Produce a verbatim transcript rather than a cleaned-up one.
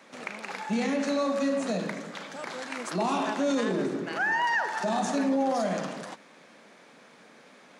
D'Angelo Vincent. Locke Gu. Dawson Warren.